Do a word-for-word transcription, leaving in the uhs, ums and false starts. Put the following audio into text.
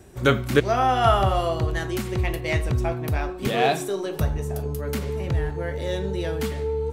The, the Whoa! Now these are the kind of bands I'm talking about. People yeah. still live like this out in Brooklyn. Hey man, we're in the ocean.